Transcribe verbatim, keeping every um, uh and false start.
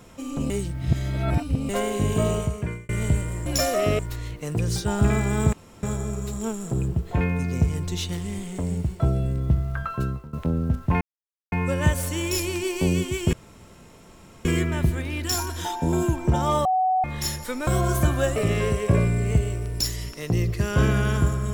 And the sun began to shine. Well, I see my freedom, ooh, Lord, from miles away, and it comes.